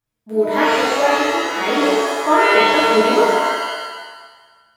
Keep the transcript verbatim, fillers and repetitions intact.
ବୁଢ଼ା କୁକୁଡ଼ାଙ୍କୁ ଖାଇଲେ କ'ଣ ପେଟ ପୁରିବ?